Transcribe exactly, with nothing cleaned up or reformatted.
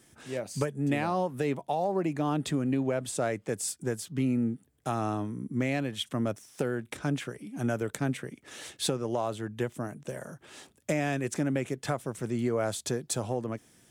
Yes. But now yeah. they've already gone to a new website that's that's being um, managed from a third country, another country. So the laws are different there. And it's going to make it tougher for the U S to, to hold them.